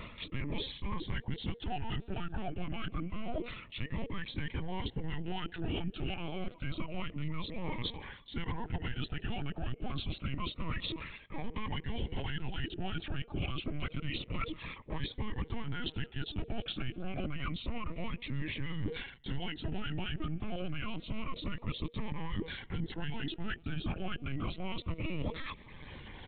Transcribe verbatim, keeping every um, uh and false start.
It was uh, like we said, time playing all the night and now. She got backstage and lost on a white drum to our lefties and lightning is lost. Seven operators to go on the group one sustain mistakes. Alabama gold plate leads by three quarters from lickety split. Race over Dynastic gets the box seat right on the inside of I Choose You. Two lengths away, Maven Bell on the outside of Sacred Satano. And three lengths back, there's a lightning that's last of all.